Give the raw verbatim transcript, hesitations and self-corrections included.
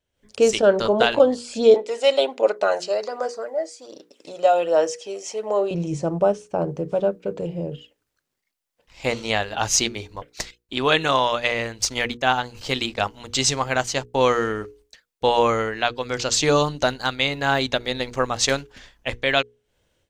que Sí, son como total. conscientes de la importancia del Amazonas y, y la verdad es que se movilizan bastante para proteger. Genial, así mismo. Y bueno, eh, señorita Angélica, muchísimas gracias por, por la conversación tan amena y también la información. Espero